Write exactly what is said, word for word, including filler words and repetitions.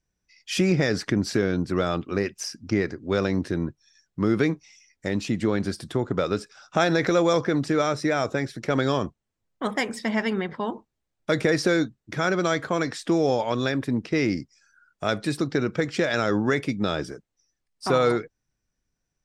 She has concerns around Let's Get Wellington moving, and she joins us to talk about this. Hi, Nicola. Welcome to R C R. Thanks for coming on. Well, thanks for having me, Paul. Okay, so kind of an iconic store on Lambton Quay. I've just looked at a picture and I recognize it. So oh.